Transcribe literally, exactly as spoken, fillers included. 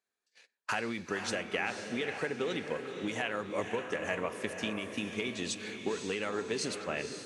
How do we bridge that gap? We had a credibility book. We had our, our book that had about fifteen, eighteen pages where it laid out our business plan.